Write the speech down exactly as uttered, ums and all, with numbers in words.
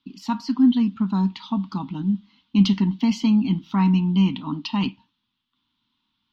subsequently provoked Hobgoblin into confessing in framing Ned on tape.